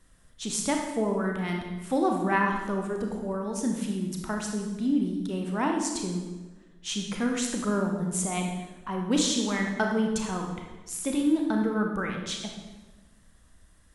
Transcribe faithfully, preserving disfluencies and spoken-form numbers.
She stepped forward and, full of wrath over the quarrels and feuds Parsley's beauty gave rise to, she cursed the girl and said, "I wish you were an ugly toad, sitting under a bridge."